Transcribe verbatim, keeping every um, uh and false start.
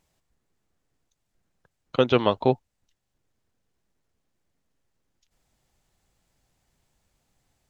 그건 좀 많고.